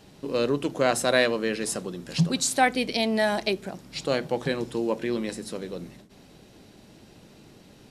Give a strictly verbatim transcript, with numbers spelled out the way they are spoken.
rutu koja Sarajevo veže sa Budimpeštom. Which started in uh, April. Što je pokrenuto u aprilu mjesecu ove godine.